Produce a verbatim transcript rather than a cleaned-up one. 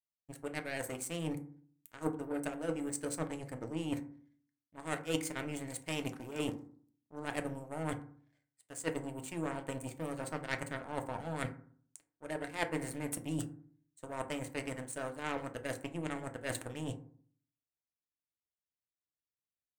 whenever as they sing, I hope the words I love you is still something you can believe. My heart aches and I'm using this pain to create. Will I ever move on? Specifically with you, I don't think these feelings are something I can turn off or on. Whatever happens is meant to be. So while things figure themselves out, I want the best for you and I want the best for me.